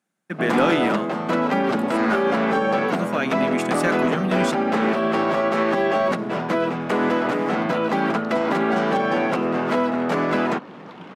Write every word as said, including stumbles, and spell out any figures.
بلایی ها. گفتم خب اگه نمیشناسی از کجا میدونی؟